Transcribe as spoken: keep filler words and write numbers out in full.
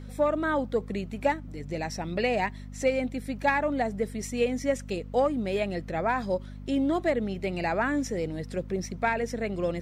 De forma autocrítica, desde la Asamblea se identificaron las deficiencias que hoy mellan el trabajo y no permiten el avance de nuestros principales renglones